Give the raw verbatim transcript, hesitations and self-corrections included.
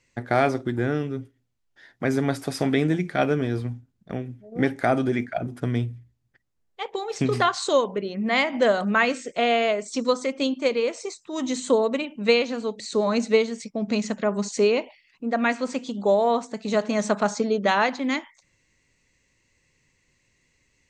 a casa, cuidando. Mas é uma situação bem delicada mesmo. É um mercado delicado também. É bom estudar sobre, né, Dan? Mas é, se você tem interesse, estude sobre, veja as opções, veja se compensa para você. Ainda mais você que gosta, que já tem essa facilidade, né?